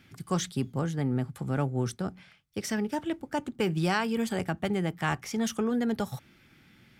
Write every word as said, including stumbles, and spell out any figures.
δικός κήπος, δεν είμαι, έχω φοβερό γούστο. Και ξαφνικά βλέπω κάτι παιδιά γύρω στα δεκαπέντε δεκαέξι να ασχολούνται με το